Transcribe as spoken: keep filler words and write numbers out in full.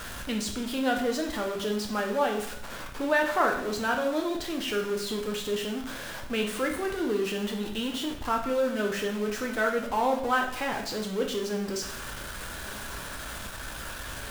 In speaking of his intelligence, my wife, who at heart was not a little tinctured with superstition, made frequent allusion to the ancient popular notion which regarded all black cats as witches and dis-